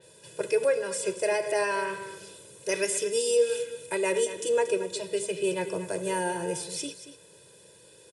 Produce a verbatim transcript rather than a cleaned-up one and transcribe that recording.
Porque bueno, se trata de recibir a la víctima que muchas veces viene acompañada de sus hijos.